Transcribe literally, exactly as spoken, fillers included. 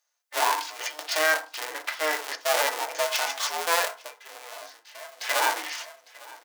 Universität, die geprägt ist von der Wirtschaftsschule,